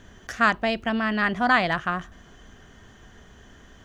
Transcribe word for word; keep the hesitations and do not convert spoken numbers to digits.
ขาดไปประมาณนานเท่าไหร่ละคะ